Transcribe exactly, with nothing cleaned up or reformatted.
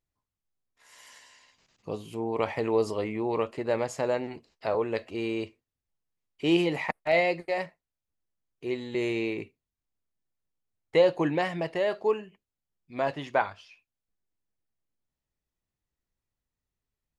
فزورة حلوة صغيرة كده، مثلا اقول لك ايه؟ ايه الحاجة اللي تاكل مهما تاكل ما تشبعش؟